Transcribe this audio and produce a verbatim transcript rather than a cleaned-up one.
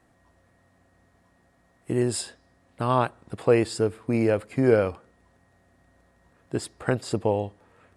It is not the place of we of Kuo. This principle